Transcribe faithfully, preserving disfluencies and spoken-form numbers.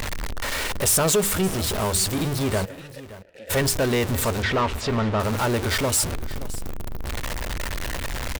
Es sah so friedlich aus wie in jeder. Fensterläden vor den Schlafzimmern waren alle geschlossen.